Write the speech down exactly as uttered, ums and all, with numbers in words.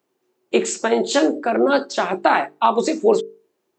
expansion करना चाहता है, आप उसे फोर्स